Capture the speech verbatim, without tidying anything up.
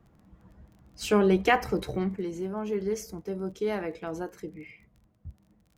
Sur les quatre trompes, les évangélistes sont évoqués avec leurs attributs.